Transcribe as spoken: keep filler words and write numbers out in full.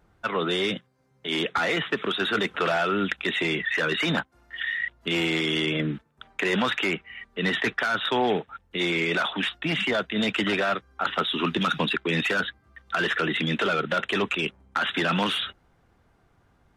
rodee eh, a este proceso electoral que se, se avecina. Eh, creemos que en este caso eh, la justicia tiene que llegar hasta sus últimas consecuencias al esclarecimiento de la verdad, que es lo que aspiramos